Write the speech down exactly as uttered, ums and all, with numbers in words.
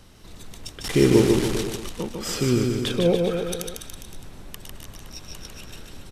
cable up through the top.